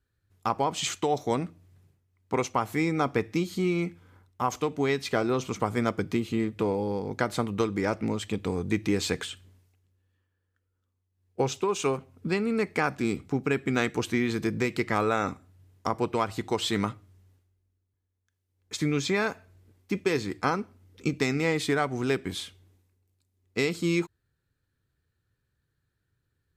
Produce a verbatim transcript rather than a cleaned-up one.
από άψη στόχων προσπαθεί να πετύχει αυτό που έτσι κι αλλιώς προσπαθεί να πετύχει το, κάτι σαν το Dolby Atmos και το ντι τι ες εξ. Ωστόσο δεν είναι κάτι που πρέπει να υποστηρίζεται ντε και καλά από το αρχικό σήμα. Στην ουσία τι παίζει? Αν η ταινία, η σειρά που βλέπεις έχει